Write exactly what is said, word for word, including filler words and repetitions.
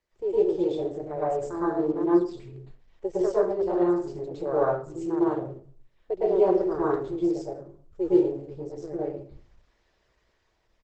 The occasions of Christ climbing Mount Street, the servant announced him to rise and smile, but again declined to do so, pleading that he was afraid.